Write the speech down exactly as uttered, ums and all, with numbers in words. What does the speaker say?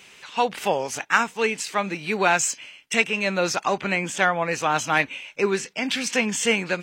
hopefuls, athletes from the U S taking in those opening ceremonies last night. It was interesting seeing them